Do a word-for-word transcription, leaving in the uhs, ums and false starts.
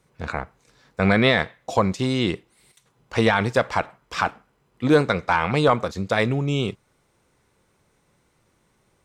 นะครับดังนั้นเนี่ยคนที่พยายามที่จะผัดผัดเรื่องต่างๆไม่ยอมตัดสินใจนู่นนี่